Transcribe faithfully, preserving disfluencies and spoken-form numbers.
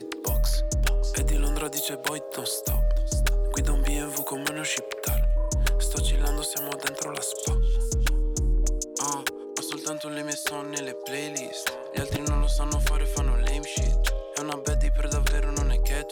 Box. E di Londra dice boy don't stop. Guido un B M W come uno shiptar. Sto chillando, siamo dentro la spa. Ah, ho soltanto le mie sonne e le playlist. Gli altri non lo sanno fare, fanno lame shit. È una baddie per davvero, non è catfish.